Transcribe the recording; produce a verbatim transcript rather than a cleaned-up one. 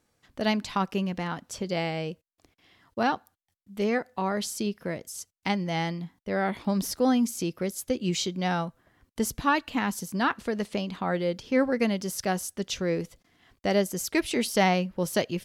that I'm talking about today? Well, there are secrets, and then there are homeschooling secrets that you should know. This podcast is not for the faint-hearted. Here we're going to discuss the truth that, as the scriptures say, will set you